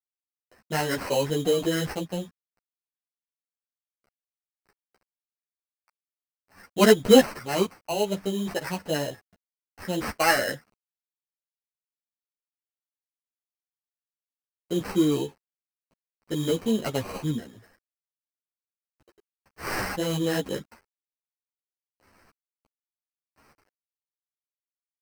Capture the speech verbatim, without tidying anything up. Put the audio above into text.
Now you're a frozen builder or something? What a gift, right? All the things that have to transpire into the making of a human. So magic.